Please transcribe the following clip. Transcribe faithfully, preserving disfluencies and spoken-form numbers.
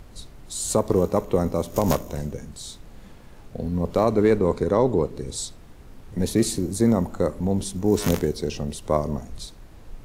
saprot aptuveni tās pamattendences. Un no tāda viedokļa raugoties, mēs visi zinām, ka mums būs nepieciešams pārmaiņas.